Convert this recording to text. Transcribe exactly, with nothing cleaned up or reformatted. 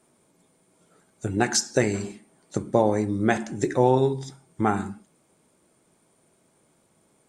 The next day the boy met the old man.